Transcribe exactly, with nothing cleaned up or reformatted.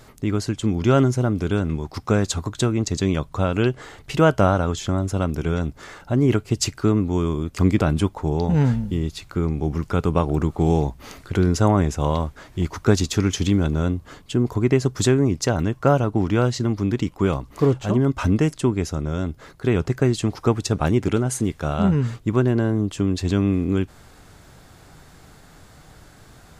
이것을 좀 우려하는 사람들은 뭐 국가의 적극적인 재정 역할을 필요하다라고 주장하는 사람들은 아니 이렇게 지금 뭐 경기도 안 좋고 음. 이 지금 뭐 물가도 막 오르고 그런 상황에서 이 국가 지출을 줄이면은 좀 거기에 대해서 부작용이 있지 않을까라고 우려하시는 분들이 있고요. 그렇죠. 아니면 반대쪽에서는 그래 여태까지 좀 국가 부채가 많이 늘어났으니까 음. 이번에는 좀 재정을